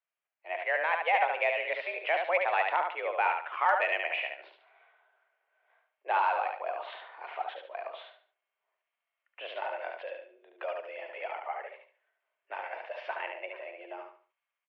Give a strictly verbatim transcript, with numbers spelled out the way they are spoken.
And if you're not yet on the edge of your seat, just wait till I talk to you about carbon emissions. No, I like whales. I fucks with whales. Just not enough to go to the N P R party. Not enough to sign anything, you know?